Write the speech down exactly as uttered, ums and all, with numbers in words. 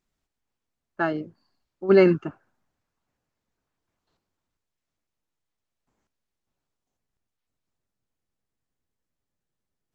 طيب، قول انت.